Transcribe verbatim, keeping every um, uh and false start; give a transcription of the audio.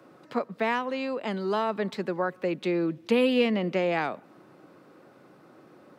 put value and love into the work they do day in and day out.